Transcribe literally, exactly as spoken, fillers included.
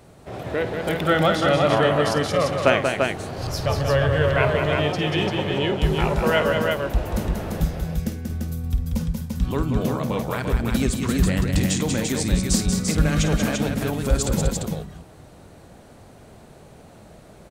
Great. Thank you very much, John. Have a great rest of the show. Thanks. Thanks. Scott McGregor here at Rapid Media T V. Keeping you, you out forever, forever. Learn more about Rapid Media's print and digital magazines, International Travel Film Festival.